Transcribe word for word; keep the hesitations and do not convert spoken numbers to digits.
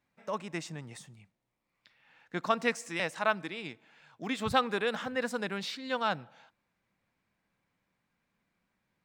떡이 되시는 예수님. 그 컨텍스트에 사람들이 우리 조상들은 하늘에서 내려온 신령한